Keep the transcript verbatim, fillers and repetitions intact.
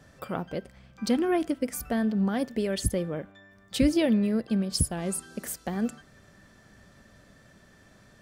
Crop it. Generative expand might be your saver. Choose your new image size, expand,